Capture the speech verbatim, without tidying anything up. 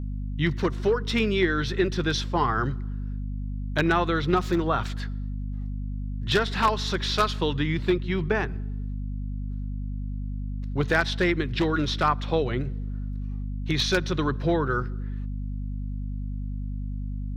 You've put fourteen years into this farm, and now there's nothing left. Just how successful do you think you've been? With that statement, Jordan stopped hoeing. He said to the reporter,